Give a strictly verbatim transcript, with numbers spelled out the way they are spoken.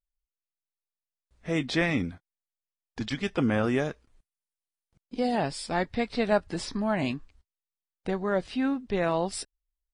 Hey, Jane. Did you get the mail yet? Yes, I picked it up this morning. There were a few bills